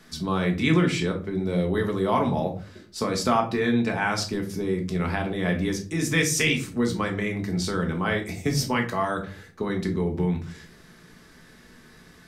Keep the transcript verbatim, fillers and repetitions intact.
It's my dealership in the Waverly Auto Mall. So I stopped in to ask if they, you know, had any ideas. Is this safe? Was my main concern. Am I, is my car going to go boom?